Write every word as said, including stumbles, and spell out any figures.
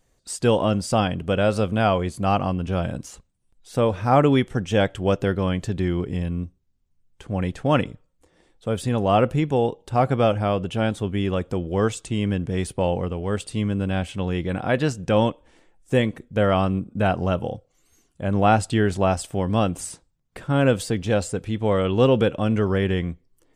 still unsigned, but as of now, he's not on the Giants. So how do we project what they're going to do in twenty twenty? So I've seen a lot of people talk about how the Giants will be like the worst team in baseball or the worst team in the National League, and I just don't think they're on that level. And last year's last four months kind of suggests that people are a little bit underrating